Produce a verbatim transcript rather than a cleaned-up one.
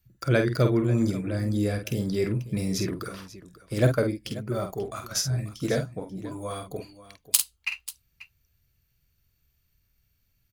kalabika bulungi mu langi yaako enjeru n'enzirugavu era kabikkiddwako akasaanikira waggulu waako.